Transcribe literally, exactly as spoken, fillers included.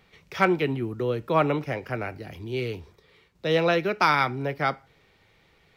ขั้นกันอยู่โดยก้อนน้ำแข็งขนาดใหญ่นี่เองแต่อย่างไรก็ตามนะครับ